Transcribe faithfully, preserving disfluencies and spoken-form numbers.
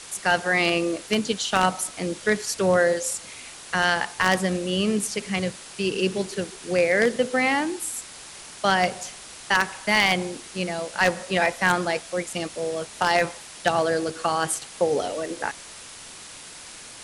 discovering vintage shops and thrift stores uh, as a means to kind of be able to wear the brands. But back then, you know, I you know I found, like, for example, a five dollar Lacoste polo, and that